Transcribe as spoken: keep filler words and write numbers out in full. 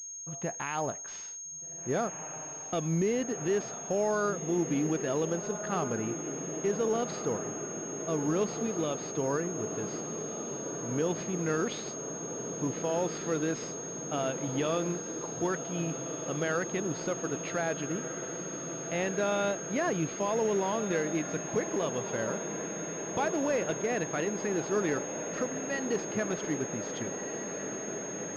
to Alex. Yeah. Amid this horror movie with elements of comedy is a love story. A real sweet love story with this milfy nurse who falls for this uh, young, quirky American who suffered a tragedy. And uh, yeah, you follow along there. It's a quick love affair. By the way, again, if I didn't say this earlier, tremendous chemistry with these two.